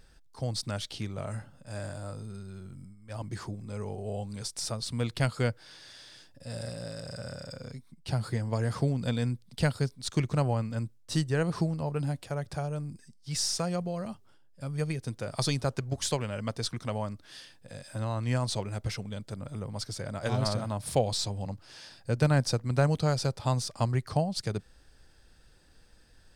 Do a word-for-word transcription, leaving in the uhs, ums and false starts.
konstnärskillar eh, med ambitioner och, och ångest som väl kanske eh, kanske en variation eller en, kanske skulle kunna vara en, en tidigare version av den här karaktären, gissar jag bara. Jag, jag vet inte. Alltså inte att det bokstavligen är det, men att det skulle kunna vara en, en annan nyans av den här personligheten, eller vad man ska säga, en, eller en, en annan fas av honom. Den har jag inte sett, men däremot har jag sett hans amerikanska